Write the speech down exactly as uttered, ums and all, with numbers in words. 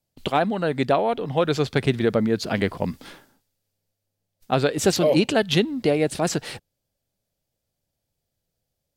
drei Monate gedauert und heute ist das Paket wieder bei mir jetzt angekommen. Also ist das so ein oh. edler Gin, der jetzt, weißt du,